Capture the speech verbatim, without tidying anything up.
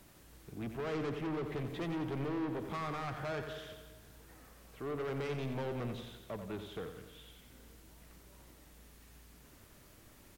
We pray that you will continue to move upon our hearts through the remaining moments of this service.